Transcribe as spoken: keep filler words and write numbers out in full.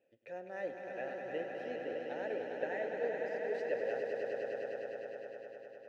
行かないからできるある大丈夫少しでもやって